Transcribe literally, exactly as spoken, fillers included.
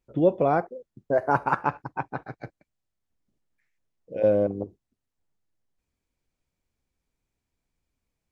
tua placa.